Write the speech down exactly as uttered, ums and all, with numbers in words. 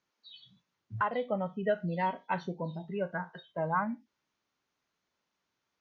Ha reconocido admirar a su compatriota Zlatan